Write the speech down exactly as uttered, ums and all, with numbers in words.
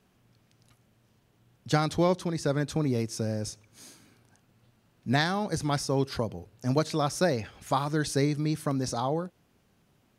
John twelve, twenty-seven and twenty-eight says, now is my soul troubled, and what shall I say? Father, save me from this hour.